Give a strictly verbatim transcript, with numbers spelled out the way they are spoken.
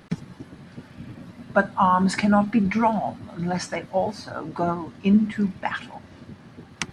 But arms cannot be drawn unless they also go into battle.